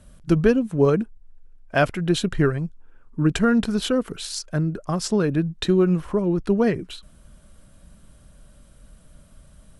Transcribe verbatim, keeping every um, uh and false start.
The bit of wood, after disappearing, returned to the surface and oscillated to and fro with the waves.